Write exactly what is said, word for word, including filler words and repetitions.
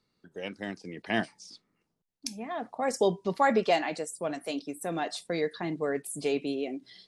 your grandparents and your parents. Yeah, of course. Well, before I begin, I just want to thank you so much for your kind words, J B, and